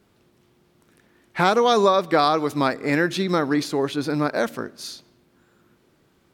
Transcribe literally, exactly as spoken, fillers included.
How do I love God with my energy, my resources, and my efforts?